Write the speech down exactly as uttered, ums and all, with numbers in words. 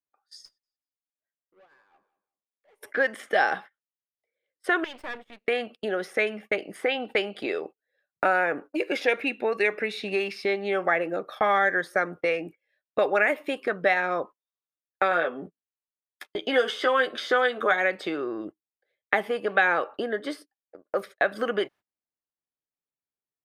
Good stuff. So many times you think, you know, saying thank saying thank you. Um, you can show people their appreciation, you know, writing a card or something. But when I think about um, you know, showing showing gratitude, I think about, you know, just a, a little bit